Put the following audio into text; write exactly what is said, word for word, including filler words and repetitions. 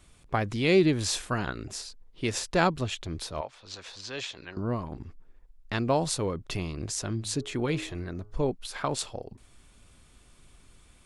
By the aid of his friends, he established himself as a physician in Rome, and also obtained some situation in the Pope's household.